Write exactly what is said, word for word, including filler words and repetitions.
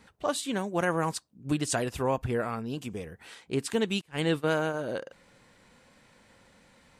plus, you know, whatever else we decide to throw up here on the incubator. It's going to be kind of a